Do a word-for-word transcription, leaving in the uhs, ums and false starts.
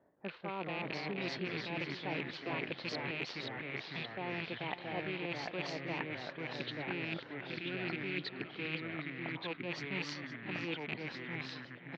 Her father, as soon as he was out of sight, slackened his pace, and fell into that heavy, listless step which proved his weary deeds could gain to hopelessness and hopelessness.